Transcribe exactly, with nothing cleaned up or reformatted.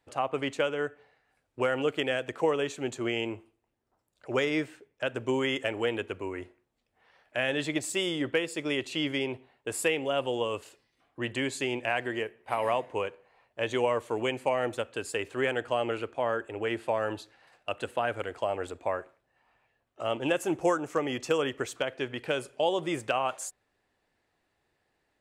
top of each other, where I'm looking at the correlation between wave at the buoy and wind at the buoy. And as you can see, you're basically achieving the same level of reducing aggregate power output as you are for wind farms up to, say, three hundred kilometers apart, and wave farms up to five hundred kilometers apart. Um, and that's important from a utility perspective because all of these dots